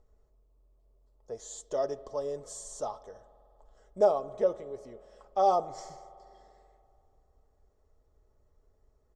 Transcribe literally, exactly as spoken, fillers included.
They started playing soccer. No, I'm joking with you. Um,